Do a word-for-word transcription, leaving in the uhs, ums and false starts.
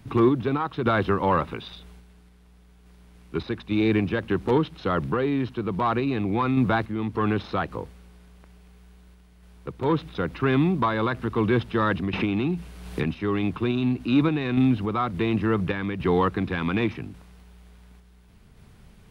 includes an oxidizer orifice. The sixty-eight injector posts are brazed to the body in one vacuum furnace cycle. The posts are trimmed by electrical discharge machining, ensuring clean, even ends without danger of damage or contamination.